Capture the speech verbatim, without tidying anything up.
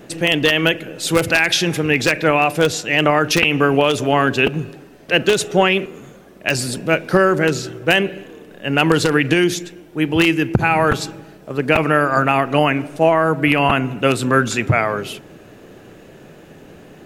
This pandemic, swift action from the Executive Office and our chamber was warranted. At this point, as the curve has bent and numbers have reduced, we believe the powers of the governor are now going far beyond those emergency powers.